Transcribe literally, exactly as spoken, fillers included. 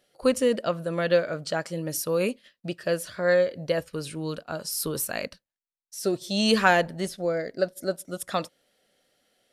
acquitted of the murder of Jacqueline Messoy because her death was ruled a suicide. So he had, these were, let's let's let's count.